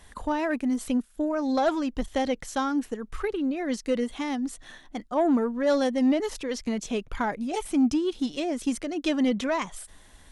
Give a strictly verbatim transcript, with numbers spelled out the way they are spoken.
Choir are going to sing four lovely, pathetic songs that are pretty near as good as hymns. And oh, Marilla, the minister is going to take part. Yes, indeed he is. He's going to give an address.